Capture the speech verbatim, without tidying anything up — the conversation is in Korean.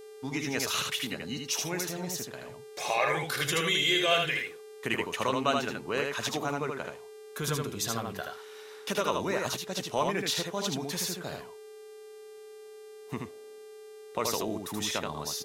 무기 중에서 하필이면 이 총을 사용했을까요? 바로 그 점이 이해가 안 돼요. 그리고 결혼 반지는 왜 가지고 간 걸까요? 그 점도 이상합니다. 게다가 왜 아직까지 범인을 체포하지 못했을까요? 벌써 오후 두 시가 넘었습니다.